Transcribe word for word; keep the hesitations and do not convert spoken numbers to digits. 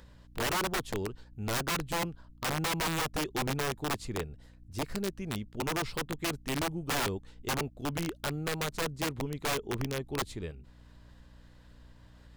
পরের বছর নাগার্জুন আন্নামাইয়াতে অভিনয় করেছিলেন, যেখানে তিনি পনেরো শতকের তেলুগু গায়ক এবং কবি আন্নামাচার্যের ভূমিকায় অভিনয় করেছিলেন।